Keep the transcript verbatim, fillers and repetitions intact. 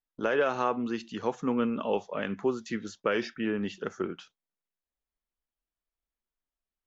Leider haben sich die Hoffnungen auf ein positives Beispiel nicht erfüllt.